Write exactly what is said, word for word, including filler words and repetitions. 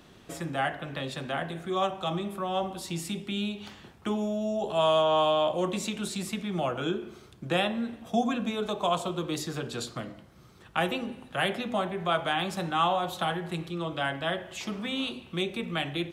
in that contention that if you are coming from C C P to uh, O T C to C C P model, then who will bear the cost of the basis adjustment? I think rightly pointed by banks, and now I've started thinking on that, that should we make it mandatory